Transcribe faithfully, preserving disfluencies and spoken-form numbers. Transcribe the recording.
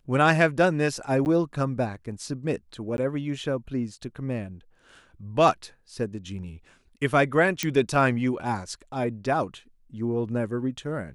When I have done this, I will come back and submit to whatever you shall please to command. But, said the genie, if I grant you the time you ask, I doubt you will never return.